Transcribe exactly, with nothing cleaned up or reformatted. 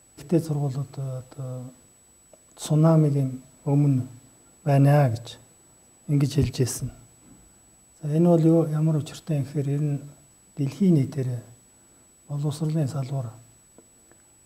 Ихтэй сургуулиуд одоо цунамигийн өмнө байна гэж ингэж хэлж ирсэн. За энэ бол юу ямар учиртай юм гэхээр ер нь дэлхийн нийтээр боловсролын салбар